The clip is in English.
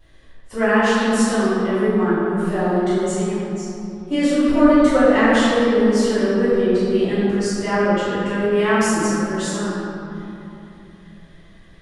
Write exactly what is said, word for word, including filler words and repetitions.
thrashed and stoned every one who fell into his hands. He is reported to have actually administered a whipping to the Empress Dowager during the absence of her son.